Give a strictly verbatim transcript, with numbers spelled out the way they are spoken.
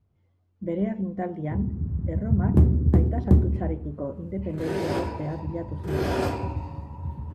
Bere agintaldian, Erromak aita santuzarekiko independentzia lortzea bilatu zuen.